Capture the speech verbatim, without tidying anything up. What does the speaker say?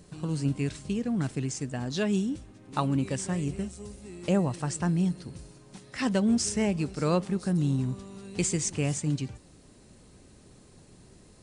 obstáculos interfiram na felicidade, aí a única saída é o afastamento. Cada um segue o próprio caminho e se esquecem de